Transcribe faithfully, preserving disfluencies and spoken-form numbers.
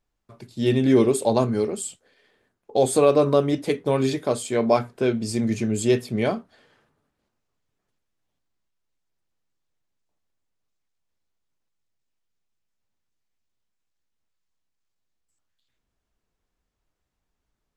Baktık yeniliyoruz, alamıyoruz. O sırada Nami teknoloji kasıyor. Baktı bizim gücümüz yetmiyor.